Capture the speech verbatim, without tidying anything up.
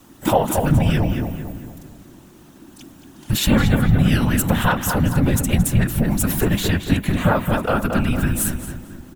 part of a meal. The sharing of a meal is perhaps one of the most intimate forms of fellowship they could have with other believers.